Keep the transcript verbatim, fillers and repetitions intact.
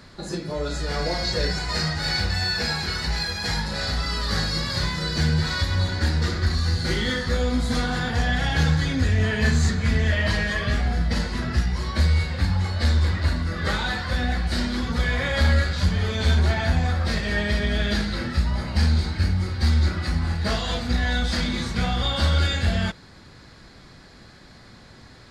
Let's sing chorus now, watch this. Here comes my happiness again, right back to where it should have been, 'cause now she's gone.